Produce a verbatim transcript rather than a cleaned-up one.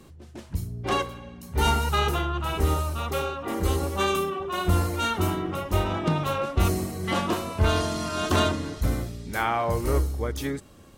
Now look what you